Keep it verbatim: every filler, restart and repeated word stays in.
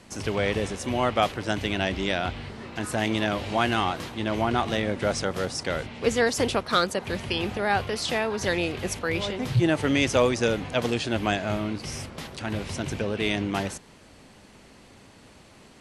This is the way it is. It's more about presenting an idea and saying, you know, why not? You know, why not layer a dress over a skirt? Was there a central concept or theme throughout this show? Was there any inspiration? Well, I think, you know, for me, it's always an evolution of my own kind of sensibility and my